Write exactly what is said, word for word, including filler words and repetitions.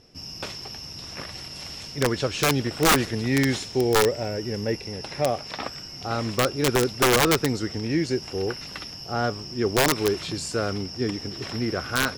you know, which I've shown you before, you can use for uh, you know, making a cut. Um, but you know, there, there are other things we can use it for. Uh, you know, one of which is um, you know, you can, if you need a hat,